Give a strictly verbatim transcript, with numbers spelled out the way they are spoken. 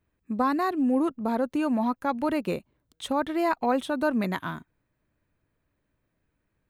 ᱵᱟᱱᱟᱨ ᱢᱩᱬᱩᱛ ᱵᱷᱟᱨᱚᱛᱤᱭᱚ ᱢᱟᱦᱟᱠᱟᱵᱽᱵᱚ ᱨᱮᱜᱮ ᱪᱷᱚᱴ ᱨᱮᱭᱟᱜ ᱚᱞ ᱥᱚᱫᱚᱨ ᱢᱮᱱᱟᱜᱼᱟ ᱾